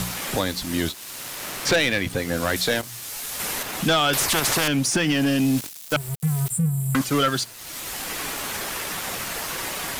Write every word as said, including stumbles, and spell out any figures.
playing some music. Saying anything then, right, Sam? No, it's just him singing and to whatever.